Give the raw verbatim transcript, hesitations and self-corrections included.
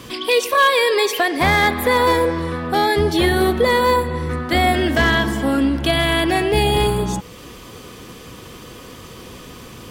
Ich freue mich von Herzen und juble, bin wach und gähne nicht.